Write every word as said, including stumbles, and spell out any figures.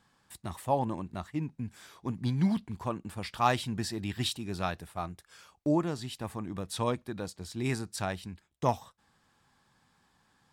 nach vorne und nach hinten, und Minuten konnten verstreichen, bis er die richtige Seite fand oder sich davon überzeugte, dass das Lesezeichen doch